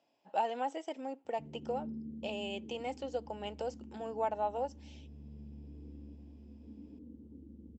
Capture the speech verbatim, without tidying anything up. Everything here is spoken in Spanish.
Además de ser muy práctico, eh, tienes tus documentos muy guardados